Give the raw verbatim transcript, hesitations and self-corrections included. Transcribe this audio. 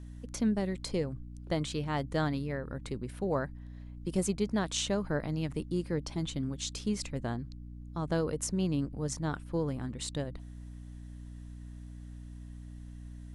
liked him better too than she had done a year or two before, because he did not show her any of the eager attention which teased her then, although its meaning was not fully understood.